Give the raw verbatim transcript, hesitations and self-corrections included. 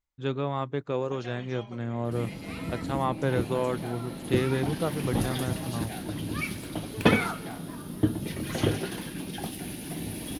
जगह वहाँ पे कवर हो जाएंगे अपने। और अच्छा वहाँ पे रिजॉर्ट वो सब स्टे वे भी काफी बढ़िया मैं सुना हूँ।